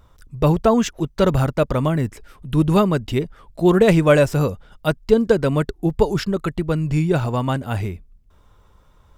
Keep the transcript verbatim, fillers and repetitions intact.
बहुतांश उत्तर भारताप्रमाणेच दुधवामध्ये कोरड्या हिवाळ्यासह अत्यंत दमट उपउष्णकटिबंधीय हवामान आहे.